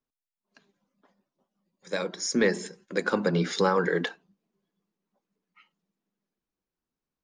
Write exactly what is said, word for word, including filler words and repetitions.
Without Smith, the company floundered.